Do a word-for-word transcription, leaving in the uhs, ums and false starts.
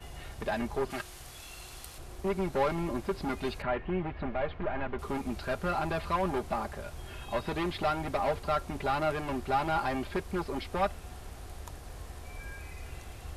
Mit einem großen Bäumen und Sitzmöglichkeiten, wie zum Beispiel einer begrünten Treppe an der Frauenlobbarke. Außerdem schlagen die beauftragten Planerinnen und Planer einen Fitness- und Sport